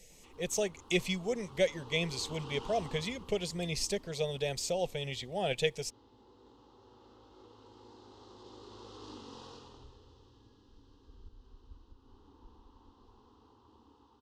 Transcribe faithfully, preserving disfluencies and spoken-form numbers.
It's like, if you wouldn't gut your games, this wouldn't be a problem, because you could put as many stickers on the damn cellophane as you want to take this.